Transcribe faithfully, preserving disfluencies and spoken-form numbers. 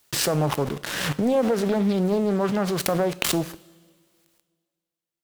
z samochodu. Nie, bezwzględnie nie, nie można zostawiać psów